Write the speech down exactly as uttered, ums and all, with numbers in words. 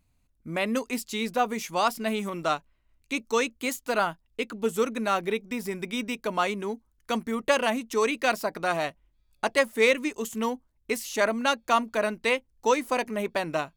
ਮੈਨੂੰ ਇਸ ਚੀਜ਼ ਦਾ ਵਿਸ਼ਵਾਸ ਨਹੀਂ ਹੁੰਦਾ ਕਿ ਕੋਈ ਕਿਸ ਤਰ੍ਹਾਂ ਇੱਕ ਬਜ਼ੁਰਗ ਨਾਗਰਿਕ ਦੀ ਜ਼ਿੰਦਗੀ ਦੀ ਕਮਾਈ ਨੂੰ ਕੰਪਿਊਟਰ ਰਾਹੀਂ ਚੋਰੀ ਕਰ ਸਕਦਾ ਹੈ ਅਤੇ ਫਿਰ ਵੀ ਉਸ ਨੂੰ ਇਸ ਸ਼ਰਮਨਾਕ ਕੰਮ ਕਰਨ 'ਤੇ ਕੋਈ ਫ਼ਰਕ ਨਹੀਂ ਪੈਂਦਾ।